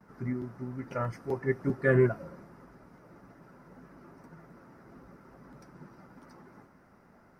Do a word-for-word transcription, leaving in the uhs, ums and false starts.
crew to be transported to Canada.